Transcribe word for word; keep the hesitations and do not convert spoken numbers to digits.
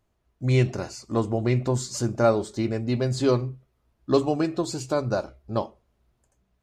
Mientras los momentos centrados tienen dimensión, los momentos estándar no.